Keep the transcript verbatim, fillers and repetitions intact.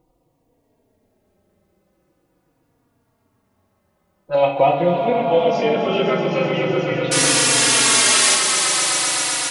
Ah, quatro é um número bom, assim, né? Pra jogar com os amigos, assim, acho que